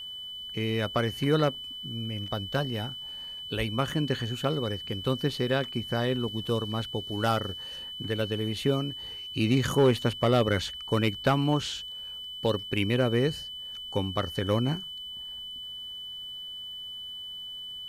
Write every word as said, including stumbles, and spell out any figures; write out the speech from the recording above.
eh, apareció la, en pantalla la imagen de Jesús Álvarez, que entonces era quizá el locutor más popular de la televisión, y dijo estas palabras: conectamos por primera vez con Barcelona.